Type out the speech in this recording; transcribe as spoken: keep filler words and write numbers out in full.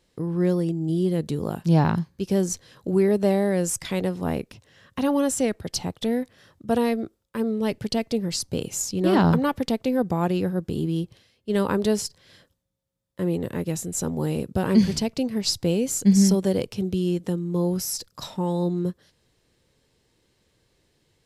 really need a doula. Yeah. Because we're there as kind of like, I don't want to say a protector, but I'm, I'm like protecting her space, you know, yeah. I'm not protecting her body or her baby, you know, I'm just, I mean, I guess in some way, but I'm protecting her space mm-hmm. so that it can be the most calm